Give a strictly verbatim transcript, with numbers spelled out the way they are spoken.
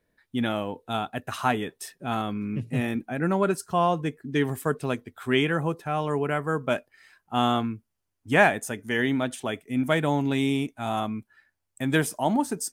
you know, uh, at the Hyatt. Um, and I don't know what it's called. They they refer to like the Creator Hotel or whatever. But um, yeah, it's like very much like invite only. Um, and there's almost its